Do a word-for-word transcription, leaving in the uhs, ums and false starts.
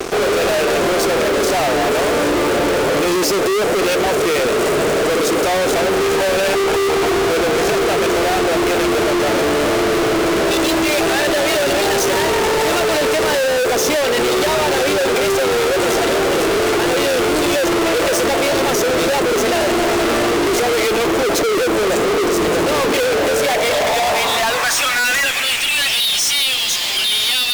después ser regresado, ¿no? En ese sentido esperemos que los resultados aún mejoren de lo que se está mejorando aquí en el departamento. Y que han habido a nivel nacional, tema con el tema de la educación, en el Yaban ha habido ingresos de diversos alumnos, han habido estudios, que se está pidiendo más seguridad por ese lado. Sabe que no escucho bien por las cosas. No, pero decía que en la educación ha habido